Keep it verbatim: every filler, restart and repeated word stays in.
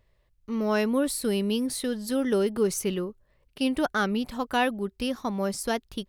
মই মোৰ ছুইমিং ছ্যুটযোৰ লৈ গৈছিলো কিন্তু আমি থকাৰ গোটেই সময়ছোৱাত ঠিক